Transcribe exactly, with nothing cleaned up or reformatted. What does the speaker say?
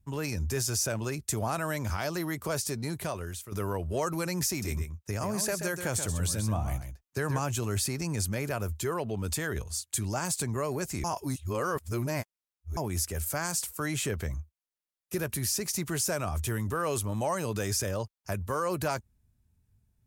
assembly and disassembly to honoring highly requested new colors for their award-winning seating, they always have their customers in mind. Their modular seating is made out of durable materials to last and grow with you. Always get fast, free shipping. Get up to sixty percent off during Burrow's Memorial Day sale at burrow dot com.